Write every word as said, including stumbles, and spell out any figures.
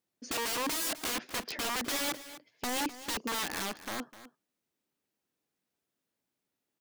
is a member of fraternity Phi Sigma Alpha.